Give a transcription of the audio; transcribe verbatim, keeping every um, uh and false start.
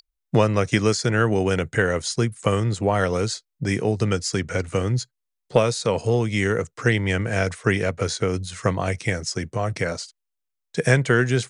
One lucky listener will win a pair of Sleep Phones Wireless, the ultimate sleep headphones, plus a whole year of premium ad-free episodes from I Can't Sleep Podcast. To enter, just